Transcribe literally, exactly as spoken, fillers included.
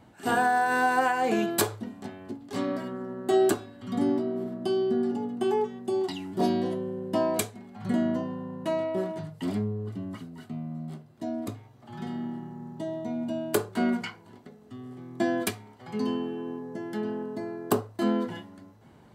Hai.